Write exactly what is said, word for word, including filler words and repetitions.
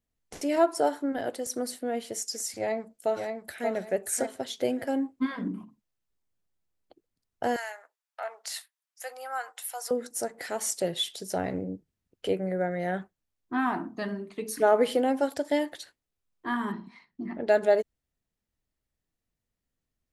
Die Hauptsache mit Autismus für mich ist, dass ich einfach keine Witze verstehen kann. Hm. Äh, und wenn jemand versucht, sarkastisch zu sein gegenüber mir, ah, dann kriegst du, glaube ich ihn einfach direkt. Ah, ja. Und dann werde ich